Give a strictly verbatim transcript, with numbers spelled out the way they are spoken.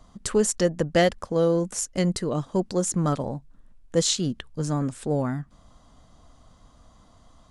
twisted the bedclothes into a hopeless muddle. The sheet was on the floor.